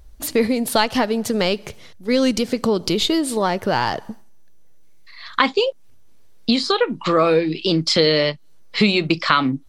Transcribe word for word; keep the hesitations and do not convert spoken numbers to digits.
experience like having to make really difficult dishes like that? I think you sort of grow into who you become